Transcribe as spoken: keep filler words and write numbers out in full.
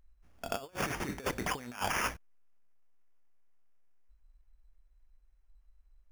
Uh, let's just keep this between us.